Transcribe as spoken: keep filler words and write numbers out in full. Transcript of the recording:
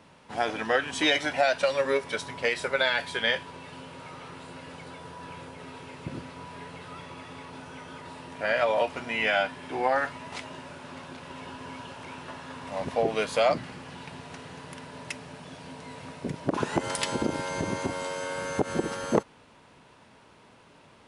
It has an emergency exit hatch on the roof just in case of an accident. Okay, I'll open the uh, door. I'll fold this up.